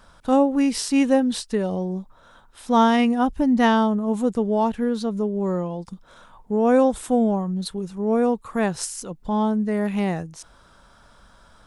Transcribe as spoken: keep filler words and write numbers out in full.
Oh, we see them still, flying up and down over the waters of the world, royal forms with royal crests upon their heads.